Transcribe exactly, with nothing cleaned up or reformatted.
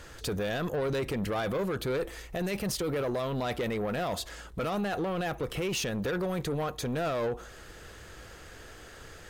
to them, or they can drive over to it and they can still get a loan like anyone else. But on that loan application, they're going to want to know